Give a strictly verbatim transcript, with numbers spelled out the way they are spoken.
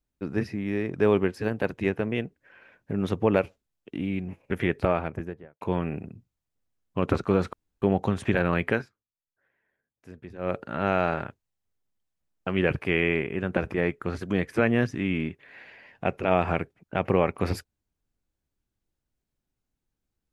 decide devolverse a la Antártida también, en un oso polar, y prefiere trabajar desde allá con, con otras cosas como conspiranoicas. Entonces empieza a, a mirar que en Antártida hay cosas muy extrañas y a trabajar, a probar cosas